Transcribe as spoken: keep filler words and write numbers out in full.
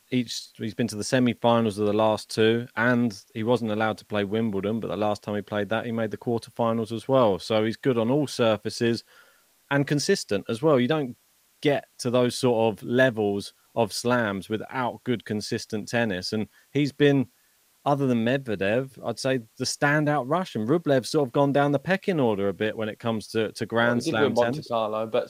each he's been to the semi-finals of the last two, and he wasn't allowed to play Wimbledon, but the last time he played that, he made the quarterfinals as well. So he's good on all surfaces and consistent as well. You don't get to those sort of levels of slams without good, consistent tennis. And he's been, other than Medvedev, I'd say the standout Russian. Rublev's sort of gone down the pecking order a bit when it comes to, to Grand well, Slam tennis. Monte Carlo, but